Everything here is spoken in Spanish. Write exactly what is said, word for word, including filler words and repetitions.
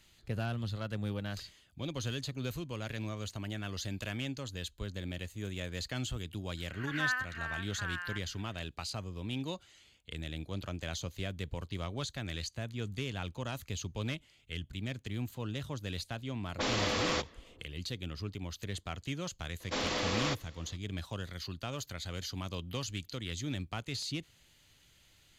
¿Qué tal, Monserrate? Muy buenas. Bueno, pues el Elche Club de Fútbol ha reanudado esta mañana los entrenamientos después del merecido día de descanso que tuvo ayer lunes tras la valiosa victoria sumada el pasado domingo en el encuentro ante la Sociedad Deportiva Huesca en el estadio del Alcoraz, que supone el primer triunfo lejos del estadio Martínez Valero. El Elche, que en los últimos tres partidos parece que comienza a conseguir mejores resultados tras haber sumado dos victorias y un empate, siete